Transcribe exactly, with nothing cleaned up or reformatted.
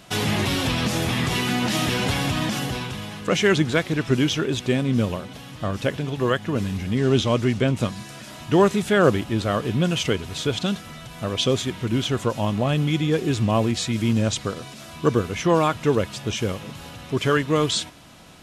Fresh Air's executive producer is Danny Miller. Our technical director and engineer is Audrey Bentham. Dorothy Farabee is our administrative assistant. Our associate producer for online media is Molly C V Nesper. Roberta Shorrock directs the show. For Terry Gross,